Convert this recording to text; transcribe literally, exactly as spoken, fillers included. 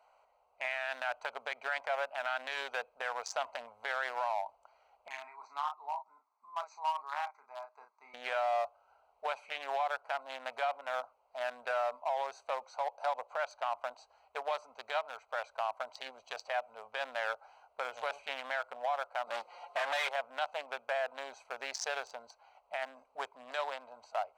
And I took a big drink of it, and I knew that there was something very wrong. And it was not long, much longer after that that the uh, West Virginia Water Company and the governor and um, all those folks held a press conference. It wasn't the governor's press conference. He was just happened to have been there, but it was West Virginia American Water Company, and they have nothing but bad news for these citizens and with no end in sight.